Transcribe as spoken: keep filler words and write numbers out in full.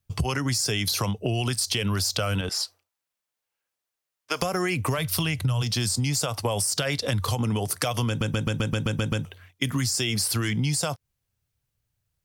support it receives from all its generous donors. The Buttery gratefully acknowledges New South Wales State and Commonwealth Government it receives through New South